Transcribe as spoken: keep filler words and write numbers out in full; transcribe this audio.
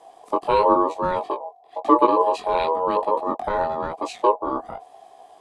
The tailor was rapid. He took out his hand and went into the parlour at the supper.